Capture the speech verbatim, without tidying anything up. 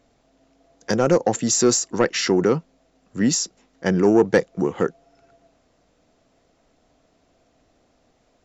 Another officer's right shoulder, wrist and lower back were hurt.